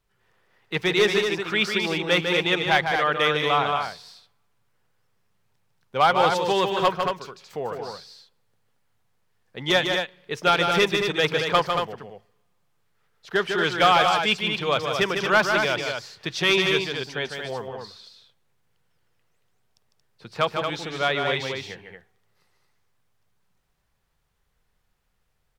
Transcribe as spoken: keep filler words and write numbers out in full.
if it isn't increasingly making an impact in our daily lives. The Bible is full of comfort for us. And yet, it's not intended to make us comfortable. Scripture is God speaking to us. It's Him addressing us to change us and to transform us. So it's helpful to do some evaluation here.